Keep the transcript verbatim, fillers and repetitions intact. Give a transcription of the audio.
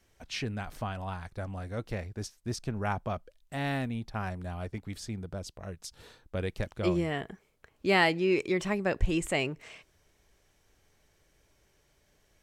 in that final act. I'm like, okay, this this can wrap up any time now. I think we've seen the best parts, but it kept going. Yeah. Yeah, you, you're talking about pacing.